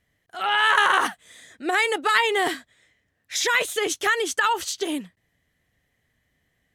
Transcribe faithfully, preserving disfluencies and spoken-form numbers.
Ah, meine Beine! Scheiße, ich kann nicht aufstehen!